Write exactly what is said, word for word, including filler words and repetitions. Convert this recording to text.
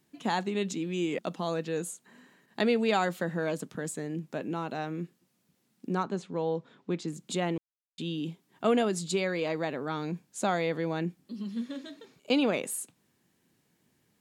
Kathy Najimy apologists. I mean, we are for her as a person, but not um, not this role, which is Jen G. Oh, no, it's Jerry. I read it wrong. Sorry, everyone. Anyways,